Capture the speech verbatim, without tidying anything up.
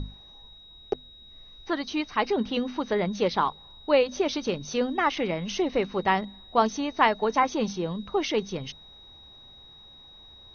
自治区财政厅负责人介绍，为切实减轻纳税人税费负担，广西在国家现行退税减